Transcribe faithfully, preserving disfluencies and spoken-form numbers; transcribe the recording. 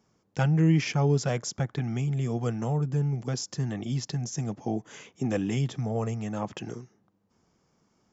Thundery showers are expected mainly over northern, western and eastern Singapore in the late morning and afternoon.